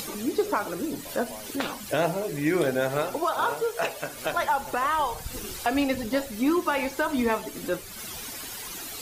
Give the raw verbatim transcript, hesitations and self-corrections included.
You just talking to me. That's, you know. Uh-huh, you and uh-huh. Well, I'm just, like, about, I mean, is it just you by yourself? You have the, the